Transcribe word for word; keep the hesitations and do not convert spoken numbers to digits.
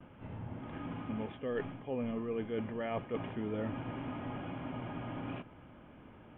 and we'll start pulling a really good draft up through there.